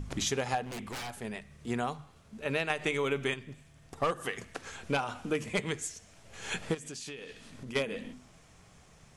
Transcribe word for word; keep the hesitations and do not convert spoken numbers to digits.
You should have had me graph in it, you know? And then I think it would have been perfect. Nah, the game is, it's the shit. Get it.